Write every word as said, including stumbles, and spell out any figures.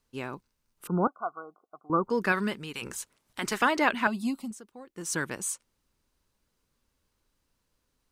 for more coverage of local government meetings and to find out how you can support this service.